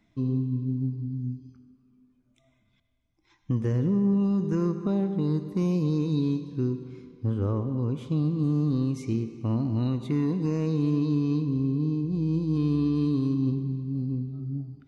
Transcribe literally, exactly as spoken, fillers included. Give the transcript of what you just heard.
दरूद पढ़ते एक रोशनी सी पहुँच गई।